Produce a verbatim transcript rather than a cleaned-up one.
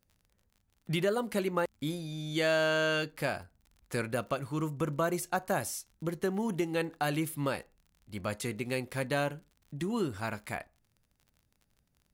Di dalam kalimah iyyaka terdapat huruf berbaris atas bertemu dengan alif mad. Dibaca dengan kadar dua harakat.